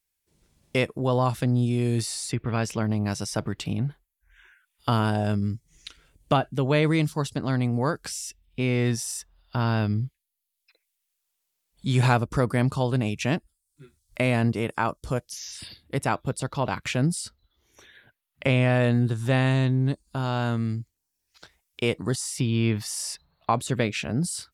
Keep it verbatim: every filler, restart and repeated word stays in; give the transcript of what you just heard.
It will often use supervised learning as a subroutine. Um, but the way reinforcement learning works is um, you have a program called an agent, and it outputs, its outputs are called actions. And then um, it receives observations.